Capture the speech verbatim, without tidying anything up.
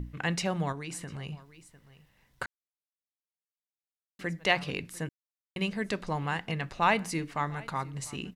until more recently. For decades since getting her diploma in applied zoopharmacognosy,